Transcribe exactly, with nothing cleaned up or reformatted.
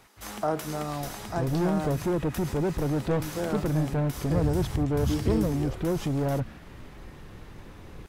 Mediante cualquier otro tipo de proyecto que permita que no haya despidos en la industria auxiliar